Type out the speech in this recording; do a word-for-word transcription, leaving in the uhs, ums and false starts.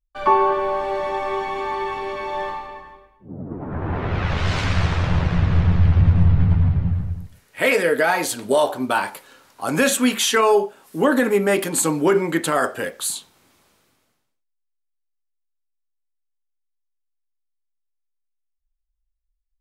Hey there guys, and welcome back. On this week's show, we're going to be making some wooden guitar picks.